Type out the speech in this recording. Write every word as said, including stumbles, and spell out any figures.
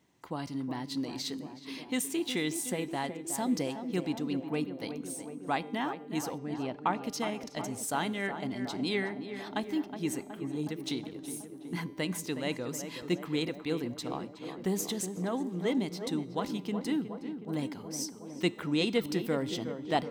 Quite an imagination. His teachers say that someday he'll be doing great things. Right now, he's already an architect, a designer, an engineer. I think he's a creative genius. And thanks to Legos, the creative building toy, there's just no limit to what he can do. Legos, the creative diversion that